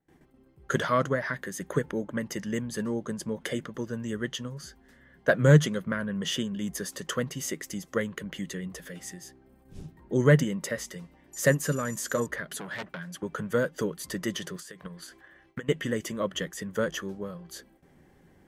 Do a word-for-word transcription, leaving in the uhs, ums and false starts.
Could hardware hackers equip augmented limbs and organs more capable than the originals? That merging of man and machine leads us to twenty sixty's brain-computer interfaces. Already in testing, sensor-lined skullcaps or headbands will convert thoughts to digital signals, manipulating objects in virtual worlds.